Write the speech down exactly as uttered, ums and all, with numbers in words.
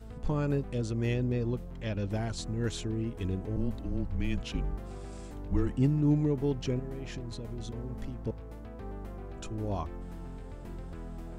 upon it as a man may look at a vast nursery in an old, old mansion, where innumerable generations of his own people to walk.